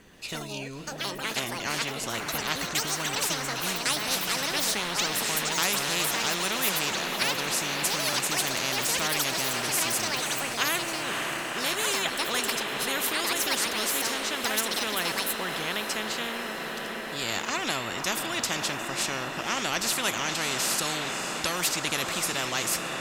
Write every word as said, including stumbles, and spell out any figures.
kill you. And Yanji was like, but other people want to see you. I hate, I literally hate it. So funny. I hate, I literally hate all their scenes from one season and it's starting again this season. I'm, maybe, like, there feels like there's supposed to be tension, but I don't feel like organic tension. Yeah, I don't know. Definitely tension for sure. But I don't know. I just feel like Andre is so thirsty to get a piece of that light